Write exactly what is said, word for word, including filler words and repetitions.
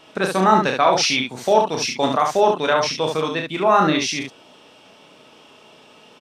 impresionante, că au și forturi și contraforturi, au și tot felul de piloane și